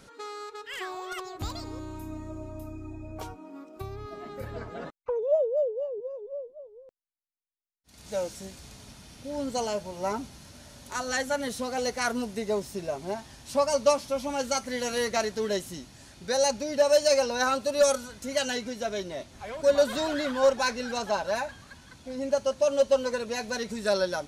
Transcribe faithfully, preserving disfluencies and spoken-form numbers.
কোন জ্বালায় পড়লাম আল্লাহ জানে। সকালে কার মুখ দিকে উঠছিলাম, হ্যাঁ সকাল দশটার সময় যাত্রীটারে গাড়িতে উঠাইছি, বেলা দুইটা বেজে গেল, এখন তোর ওর ঠিকানাই খুঁজে যাবেই না। কইলো জুলনি মোর বাগিল বাজার, হ্যাঁ হিন্দা তো তন্ন তন্ন করে ব্যাগ বাড়ি খুঁজা লাইলাম।